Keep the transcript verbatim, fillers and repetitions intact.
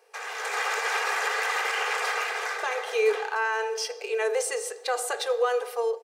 Thank you. And, you know, this is just such a wonderful